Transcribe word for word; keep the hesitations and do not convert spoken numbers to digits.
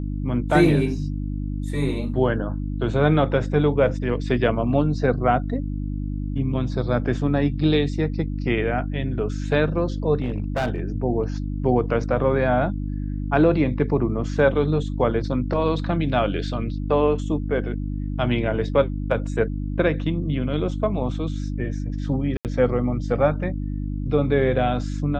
Sí, Montañas. sí. Bueno, entonces anota este lugar, se, se llama Monserrate y Monserrate es una iglesia que queda en los cerros orientales. Bogos- Bogotá está rodeada al oriente por unos cerros, los cuales son todos caminables, son todos súper amigables para hacer trekking y uno de los famosos es subir el cerro de Monserrate, donde verás una